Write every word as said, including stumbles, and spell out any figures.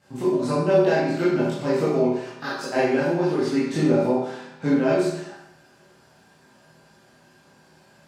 and football, because I've no doubt he's good enough to play football at A level, whether it's League Two level, who knows.